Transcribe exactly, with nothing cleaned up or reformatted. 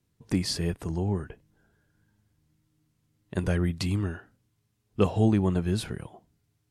thee, saith the Lord, and thy Redeemer, the Holy One of Israel.